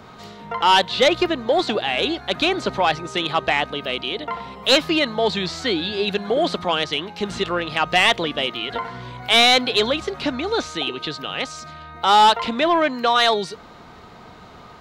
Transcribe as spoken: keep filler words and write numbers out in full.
Uh, Jacob and Mozu A, again surprising seeing how badly they did. Effie and Mozu C, even more surprising considering how badly they did. And Elite and Camilla C, which is nice. Uh, Camilla and Niles